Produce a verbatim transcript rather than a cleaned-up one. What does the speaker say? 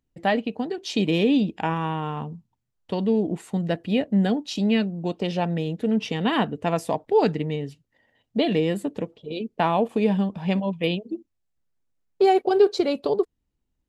Detalhe que quando eu tirei a, todo o fundo da pia, não tinha gotejamento, não tinha nada, tava só podre mesmo. Beleza, troquei e tal, fui arran- removendo. E aí, quando eu tirei todo